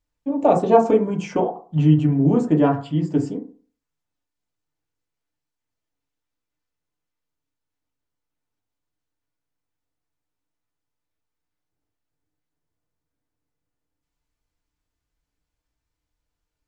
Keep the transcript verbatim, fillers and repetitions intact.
Então, você já foi em muito show de, de música, de artista, assim?